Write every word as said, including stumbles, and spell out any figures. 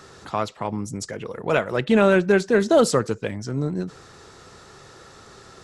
cause problems in scheduler, whatever. Like, you know, there's, there's, there's those sorts of things. And then